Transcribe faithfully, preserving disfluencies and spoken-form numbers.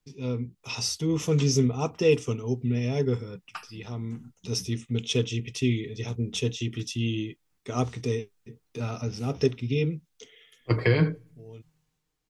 Ähm, hast du von diesem Update von OpenAI gehört? Die haben, dass die mit ChatGPT, die hatten ChatGPT geupdatet, da also ein Update gegeben Okay. und